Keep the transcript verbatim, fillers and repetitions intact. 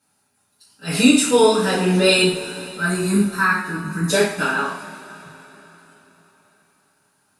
A huge hole had been made by the impact of the projectile.